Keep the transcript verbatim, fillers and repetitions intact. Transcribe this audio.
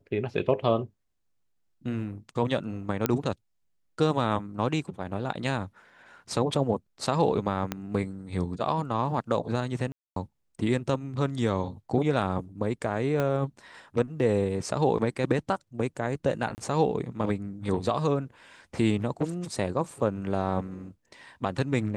thì nó sẽ tốt hơn. Ừ, công nhận mày nói đúng thật. Cơ mà nói đi cũng phải nói lại nha. Sống trong một xã hội mà mình hiểu rõ nó hoạt động ra như thế nào thì yên tâm hơn nhiều, cũng như là mấy cái ờ, vấn đề xã hội, mấy cái bế tắc, mấy cái tệ nạn xã hội mà mình hiểu rõ hơn thì nó cũng sẽ góp phần là bản thân mình